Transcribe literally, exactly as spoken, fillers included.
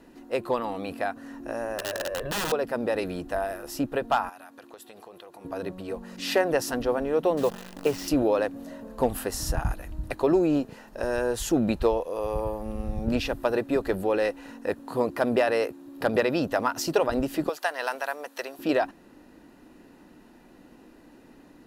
economica. Eh, lui vuole cambiare vita, si prepara per questo incontro con Padre Pio, scende a San Giovanni Rotondo e si vuole confessare. Ecco, lui eh, subito eh, dice a Padre Pio che vuole eh, cambiare, cambiare vita, ma si trova in difficoltà nell'andare a mettere in fila